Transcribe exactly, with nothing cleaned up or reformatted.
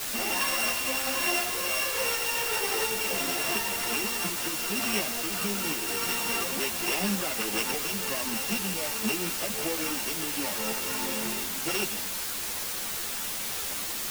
P B S Breaking News with Dan Rather reporting from P B S News headquarters in New York. Good evening.